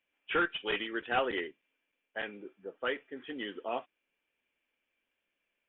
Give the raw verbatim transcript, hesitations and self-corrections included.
Church Lady retaliates, and the fight continues off.